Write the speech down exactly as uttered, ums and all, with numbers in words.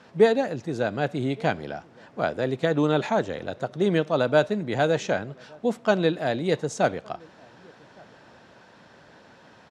بأداء التزاماته كاملة، وذلك دون الحاجة إلى تقديم طلبات بهذا الشأن وفقا للآلية السابقة.